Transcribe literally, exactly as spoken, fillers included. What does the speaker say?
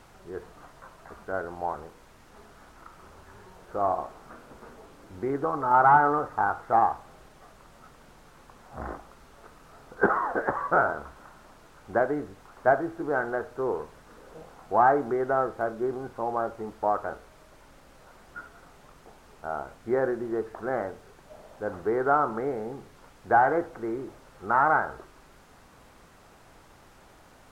Yes, Saturday morning. So, Vedo Narayana Saksha. that is that is to be understood why Vedas are given so much importance. Uh, here it is explained that Veda means directly Narayana.